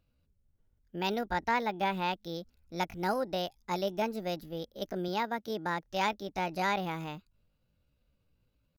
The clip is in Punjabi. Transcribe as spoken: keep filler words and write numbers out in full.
ਮੈਨੂੰ ਪਤਾ ਲੱਗਾ ਹੈ ਕਿ ਲਖਨਊ ਦੇ ਅਲੀਗੰਜ ਵਿੱਚ ਵੀ ਇੱਕ ਮਿਆਵਾਕੀ ਬਾਗ ਤਿਆਰ ਕੀਤਾ ਜਾ ਰਿਹਾ ਹੈ।